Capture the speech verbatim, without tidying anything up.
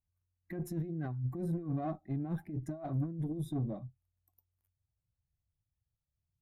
Katerina Kozlova et Markéta Vondrousova.